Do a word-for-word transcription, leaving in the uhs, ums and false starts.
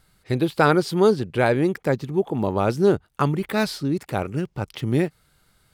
ہندوستانس منٛز ڈرائیونگ تجربُک موازنہٕ امریکہس سۭتۍ کرنہٕ پتہٕ چھ مےٚ